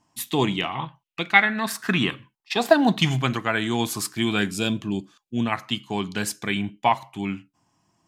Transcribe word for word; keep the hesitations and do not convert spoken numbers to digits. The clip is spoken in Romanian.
istoria pe care ne-o scriem. Și asta e motivul pentru care eu o să scriu, de exemplu, un articol despre impactul